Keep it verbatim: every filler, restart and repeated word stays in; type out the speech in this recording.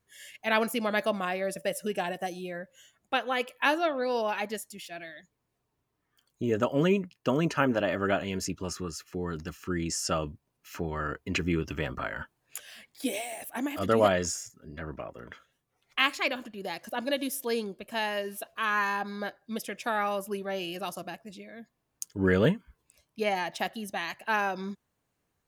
And I want to see more Michael Myers if that's who he got it that year. But like as a rule, I just do Shudder. Yeah, the only the only time that I ever got A M C Plus was for the free sub for Interview with the Vampire. Yes, I might have Otherwise, to do that. Never bothered. Actually, I don't have to do that because I'm going to do Sling because um, Mister Charles Lee Ray is also back this year. Really? Yeah, Chucky's back. Um,